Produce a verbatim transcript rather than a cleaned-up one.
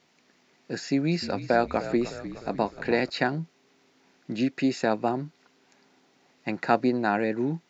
a series of biographies about Claire Chiang G P Selvam and Kavignareru